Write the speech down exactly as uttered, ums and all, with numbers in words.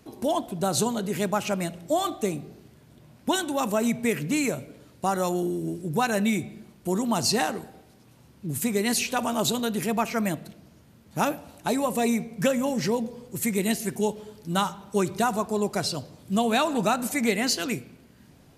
Ponto da zona de rebaixamento. Ontem, quando o Avaí perdia para o, o Guarani por um a zero, o Figueirense estava na zona de rebaixamento, sabe? Aí o Avaí ganhou o jogo, o Figueirense ficou na oitava colocação. Não é o lugar do Figueirense ali.